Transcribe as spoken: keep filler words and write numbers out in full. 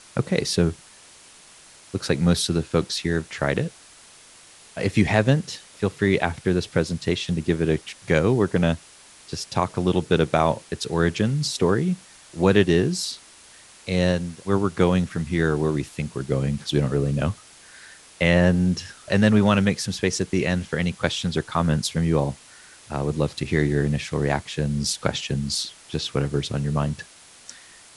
Okay, so looks like most of the folks here have tried it. If you haven't, feel free after this presentation to give it a go. We're going to just talk a little bit about its origin story, what it is, and where we're going from here, or where we think we're going, because we don't really know. And and then we want to make some space at the end for any questions or comments from you all. I uh, would love to hear your initial reactions, questions, just whatever's on your mind.